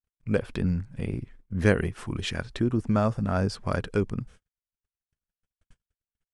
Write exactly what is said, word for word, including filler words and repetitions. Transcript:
left in a very foolish attitude with mouth and eyes wide open.